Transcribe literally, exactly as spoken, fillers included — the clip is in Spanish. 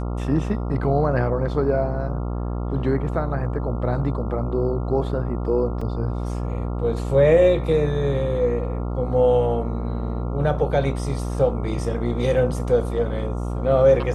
Sí, sí. ¿Y cómo manejaron eso ya? Pues yo vi que estaban la gente comprando y comprando cosas y todo, entonces. Sí, pues fue que como mm, un apocalipsis zombie se vivieron situaciones. No, a ver, que